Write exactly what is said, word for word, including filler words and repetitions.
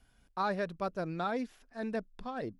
I had but a knife and a pipe.